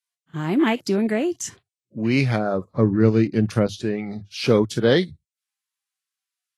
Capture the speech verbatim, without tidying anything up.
Hi, Mike. Doing great. We have a really interesting show today.